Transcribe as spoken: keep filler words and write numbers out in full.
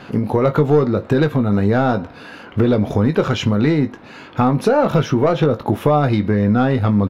עם כל הכבוד לטלפון הנייד ולמכונית החשמלית, ההמצאה החשובה של התקופה היא בעיניי המגנומטר.